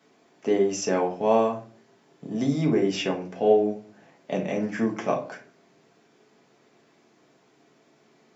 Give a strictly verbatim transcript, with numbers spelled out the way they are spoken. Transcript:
Tay Seow Huah Lee Wei Song Paul and Andrew Clarke